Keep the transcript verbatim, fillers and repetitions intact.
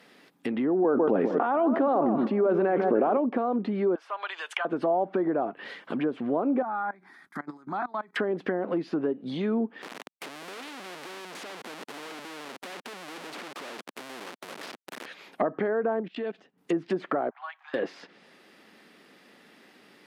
into your workplace. I don't come to you as an expert. I don't come to you as somebody that's got this all figured out. I'm just one guy trying to live my life transparently so that you Our paradigm shift is described like this.